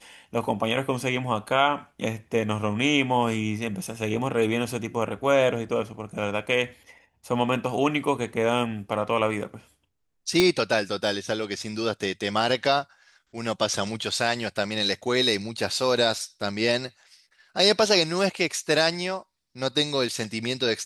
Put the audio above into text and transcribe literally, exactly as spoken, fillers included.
Los compañeros que aún seguimos acá, este, nos reunimos y empezamos, seguimos reviviendo ese tipo de recuerdos y todo eso, porque la verdad que son momentos únicos que quedan para toda la vida, pues. Sí, total, total. Es algo que sin dudas te, te marca. Uno pasa muchos años también en la escuela y muchas horas también. A mí me pasa que no es que extraño, no tengo el sentimiento de